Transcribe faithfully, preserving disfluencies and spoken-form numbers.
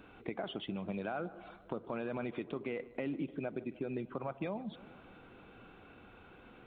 este caso, sino en general, pues pone de manifiesto que él hizo una petición de información